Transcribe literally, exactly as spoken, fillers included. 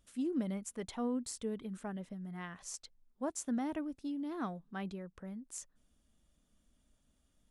few minutes the toad stood in front of him and asked, "What's the matter with you now, my dear prince?"